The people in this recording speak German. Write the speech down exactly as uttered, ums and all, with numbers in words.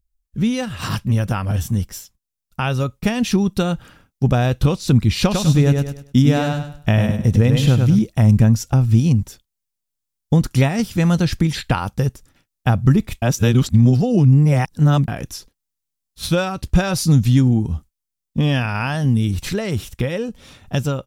Wir hatten ja damals nichts. Also kein Shooter, wobei trotzdem geschossen wird, eher ein Adventure wie eingangs erwähnt. Und gleich, wenn man das Spiel startet, erblickt es Third-Person-View. Ja, nicht schlecht, gell? Also